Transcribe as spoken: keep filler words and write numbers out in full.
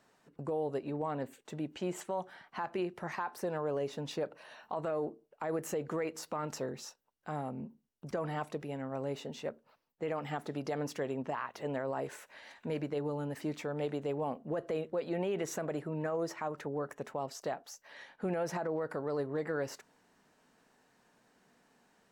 goal that you want is to be peaceful, happy, perhaps in a relationship. Although I would say great sponsors um, don't have to be in a relationship. They don't have to be demonstrating that in their life. Maybe they will in the future, maybe they won't. What they, what you need is somebody who knows how to work the twelve steps, who knows how to work a really rigorous